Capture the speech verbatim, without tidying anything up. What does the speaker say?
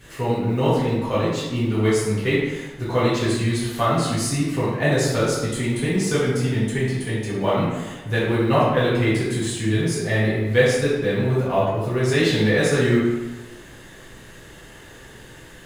From Northlink College in the Western Cape, the college has used funds received from NSFAS between twenty seventeen and twenty twenty-one that were not allocated to students and invested them without authorization. The S I U